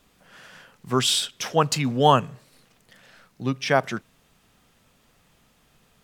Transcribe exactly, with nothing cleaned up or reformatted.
Verse twenty-one, Luke chapter